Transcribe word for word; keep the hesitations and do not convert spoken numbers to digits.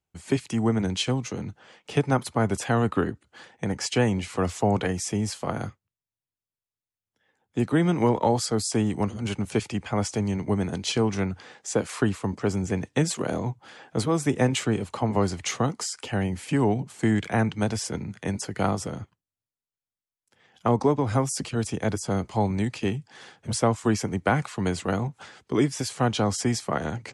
fifty women and children kidnapped by the terror group in exchange for a four-day ceasefire. The agreement will also see one hundred fifty Palestinian women and children set free from prisons in Israel, as well as the entry of convoys of trucks carrying fuel, food and medicine into Gaza. Our global health security editor Paul Nuki, himself recently back from Israel, believes this fragile ceasefire